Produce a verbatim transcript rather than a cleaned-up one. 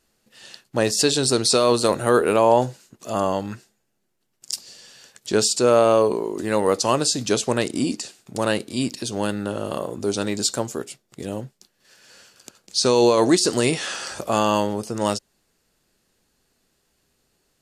My incisions themselves don't hurt at all. Um, just, uh, you know, it's honestly just when I eat. When I eat is when uh, there's any discomfort, you know. So uh, recently, um, within the last